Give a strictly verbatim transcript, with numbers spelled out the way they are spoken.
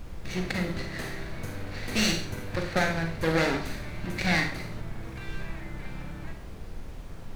You can see the fragment below. You can't.